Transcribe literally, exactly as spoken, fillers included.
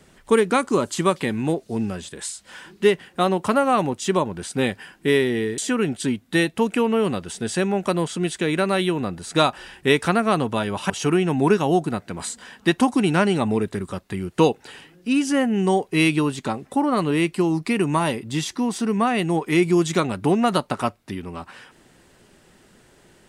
これ額は千葉県も同じです。で、あの神奈川も千葉もですね、えー、使用料について東京のようなですね専門家のお墨付きはいらないようなんですが、えー、神奈川の場合は書類の漏れが多くなってます。で、特に何が漏れてるかっていうと、以前の営業時間、コロナの影響を受ける前、自粛をする前の営業時間がどんなだったかっていうのが